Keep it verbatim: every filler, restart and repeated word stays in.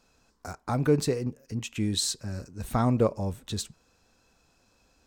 uh, I'm going to in- introduce uh, the founder of just